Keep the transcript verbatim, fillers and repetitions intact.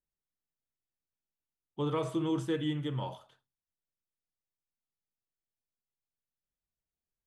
Oder hast du nur Serien gemacht?